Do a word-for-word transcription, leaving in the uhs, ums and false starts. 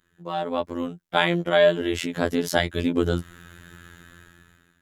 Bar वापरून time trial रेशी खातीर सायकली बदल।